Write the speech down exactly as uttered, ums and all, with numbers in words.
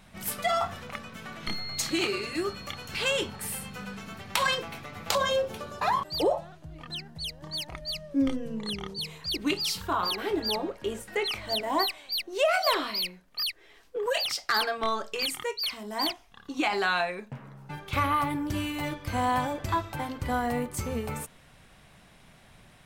Stop! Two pigs. Oink, oink. Oh. Hmm. Which farm animal is the colour yellow? Which animal is the colour yellow? Can you curl up and go to